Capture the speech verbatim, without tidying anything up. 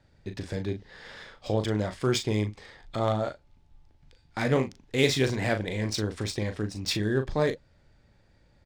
it defended Holder in that first game. Uh, I don't. A S U doesn't have an answer for Stanford's interior play.